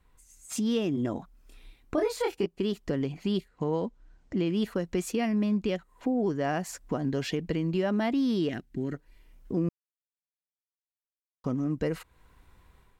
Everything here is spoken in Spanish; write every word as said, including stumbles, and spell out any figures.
cielo. Por eso es que Cristo les dijo, le dijo especialmente a Judas cuando reprendió a María por un, con un perfume,